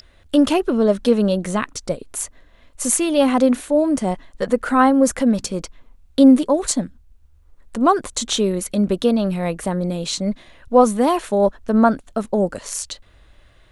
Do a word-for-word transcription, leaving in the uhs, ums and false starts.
Incapable of giving exact dates, Cecilia had informed her that the crime was committed in the autumn. The month to choose in beginning her examination was therefore the month of August.